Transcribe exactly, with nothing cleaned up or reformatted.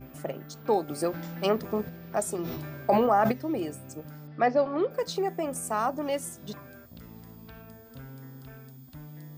frente, todos. Eu tento, com, assim, como um hábito mesmo. Mas eu nunca tinha pensado nesse... De